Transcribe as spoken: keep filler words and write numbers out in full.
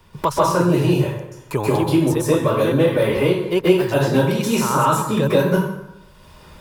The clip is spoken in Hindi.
पसंद नहीं है, क्योंकि मुझसे बगल में बैठे एक अजनबी की सांस की गंध